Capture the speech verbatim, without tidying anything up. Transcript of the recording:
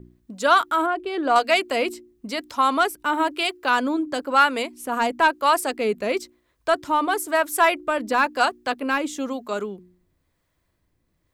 जँ अहाँकेँ लगैत अछि जे थॉमस अहाँकेँ कानून तकबामे सहायता कऽ सकैत अछि तँ थॉमस वेबसाइट पर जा कऽ तकनाइ शुरू करू।